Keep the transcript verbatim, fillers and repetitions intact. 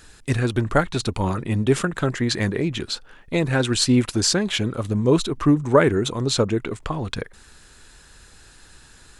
It has been practiced upon in different countries and ages, and has received the sanction of the most approved writers on the subject of politics.